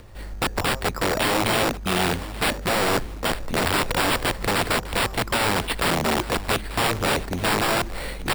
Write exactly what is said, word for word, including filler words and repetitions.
the particle element, you get those, but you have a particle particle which can be a big size like yellow. You